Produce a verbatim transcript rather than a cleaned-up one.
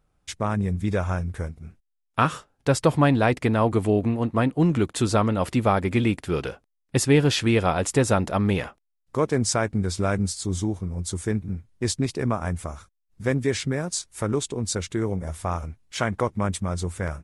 Spanien wiederhallen könnten. Ach, dass doch mein Leid genau gewogen und mein Unglück zusammen auf die Waage gelegt würde. Es wäre schwerer als der Sand am Meer. Gott in Zeiten des Leidens zu suchen und zu finden, ist nicht immer einfach. Wenn wir Schmerz, Verlust und Zerstörung erfahren, scheint Gott manchmal so fern.